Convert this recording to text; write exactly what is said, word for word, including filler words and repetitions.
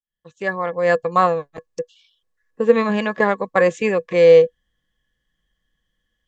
pastillas o algo ya tomado. Entonces me imagino que es algo parecido, que